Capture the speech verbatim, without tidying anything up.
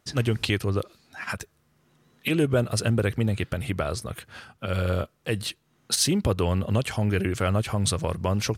nagyon két oldal. Hát élőben az emberek mindenképpen hibáznak. Egy színpadon, a nagy hangerővel, nagy hangzavarban sok